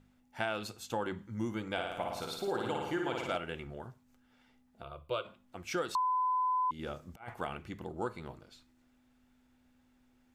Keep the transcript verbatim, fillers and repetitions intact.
has started moving that process forward. You don't hear much about it anymore, uh, but I'm sure it's the uh, background and people are working on this.